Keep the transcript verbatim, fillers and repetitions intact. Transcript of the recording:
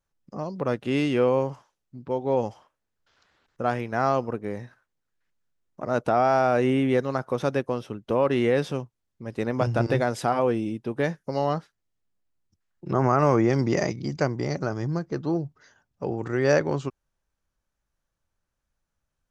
No, por aquí yo un poco trajinado porque, bueno, estaba ahí viendo unas cosas de consultor y eso. Me tienen bastante Ujú. cansado. ¿Y, y tú qué? ¿Cómo vas? No, mano, bien, bien, aquí también, la misma que tú, aburrida de consultar.